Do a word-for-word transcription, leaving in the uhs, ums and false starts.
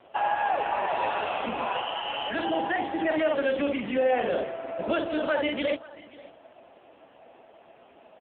Le Conseil supérieur de l'audiovisuel recevra des directeurs